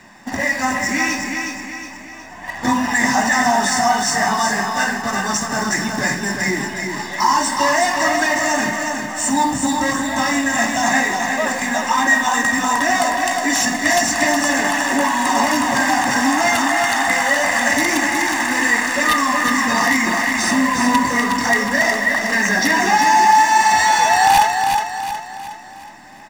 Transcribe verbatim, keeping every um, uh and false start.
तुमने हजारों साल से हमारे तन पर वस्त्र नहीं पहने थे, आज तो एक अम्बेडकर सूट सूट और रुताई में रहता है, लेकिन आने वाले दिनों में इस देश के अंदर वो माहौल पैदा करूंगा कि एक नहीं मेरे करोड़ों बड़ी भाई सूट सूट और रुताई में नजर